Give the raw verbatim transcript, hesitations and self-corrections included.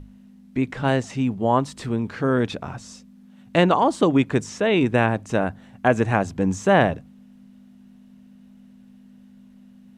because he wants to encourage us. And also we could say that, uh, as it has been said,